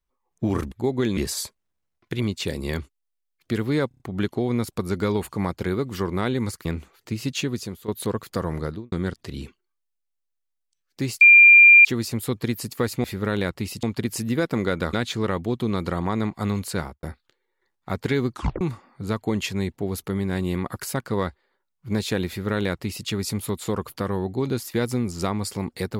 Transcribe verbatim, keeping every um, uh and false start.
Урб Гоголь-Лис. Примечание. Впервые опубликовано с подзаголовком «Отрывок» в журнале «Москвин» в тысяча восемьсот сорок втором году, номер три. В тысяча восемьсот тридцать восьмом февраля тысяча восемьсот тридцать девятом годах начал работу над романом «Аннунциата». Отрывок, законченный по воспоминаниям Аксакова в начале февраля тысяча восемьсот сорок второго года, связан с замыслом этого